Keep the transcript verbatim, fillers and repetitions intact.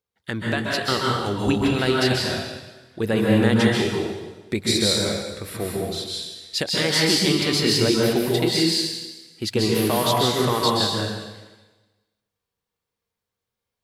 and backed up a week later with a magical Big Sur performance. So as he enters his late forties, he's getting faster and faster.